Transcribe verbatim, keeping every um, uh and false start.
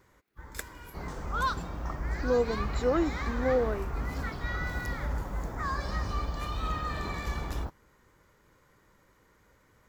Словом Джой злой.